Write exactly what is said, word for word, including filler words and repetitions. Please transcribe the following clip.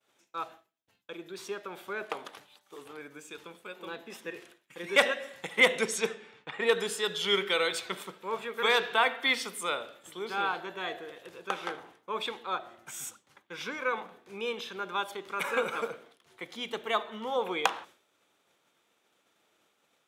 А, редусетом фетом. Что за редусетом фетом? Написано редусет. Редусет. Редусет жир, короче. В общем, короче, фет так пишется. Слышишь? Да, да, да, это, это, это жир. В общем, а, с жиром меньше на двадцать пять процентов. Какие-то прям новые.